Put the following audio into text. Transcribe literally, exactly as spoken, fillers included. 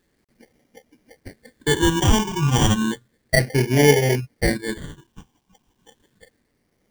to remind him of the world and its